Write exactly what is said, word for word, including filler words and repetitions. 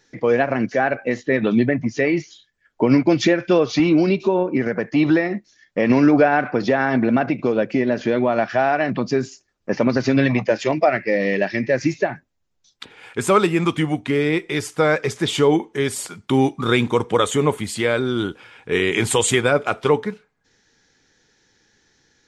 poder arrancar este dos mil veintiséis con un concierto, sí, único, irrepetible, en un lugar pues ya emblemático de aquí de la ciudad de Guadalajara. Entonces estamos haciendo la invitación para que la gente asista. Estaba leyendo, Thibaut, que esta, este show es tu reincorporación oficial eh, en sociedad a Trocker.